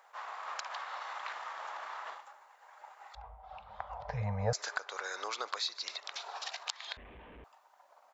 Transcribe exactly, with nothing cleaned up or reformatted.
Это место, которое нужно посетить.